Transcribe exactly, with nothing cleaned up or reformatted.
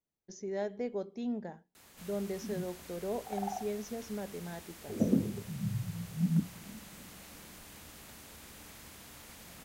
Universidad de Gotinga, donde se doctoró en ciencias matemáticas.